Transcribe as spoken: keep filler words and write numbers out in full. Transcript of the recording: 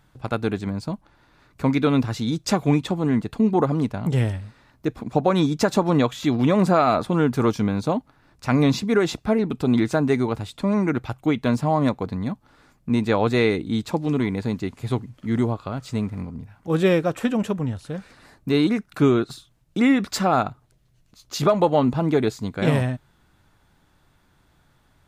받아들여지면서 경기도는 다시 이 차 공익 처분을 이제 통보를 합니다. 예. 근데 법원이 이 차 처분 역시 운영사 손을 들어주면서 작년 십일월 십팔일부터는 일산대교가 다시 통행료를 받고 있던 상황이었거든요. 근데 이제 어제 이 처분으로 인해서 이제 계속 유료화가 진행되는 겁니다. 어제가 최종 처분이었어요? 네, 일, 그 일 차 지방법원 판결이었으니까요. 예.